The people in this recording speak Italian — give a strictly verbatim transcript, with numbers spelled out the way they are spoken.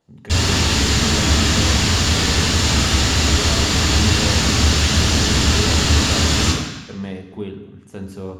Per me è quello, nel senso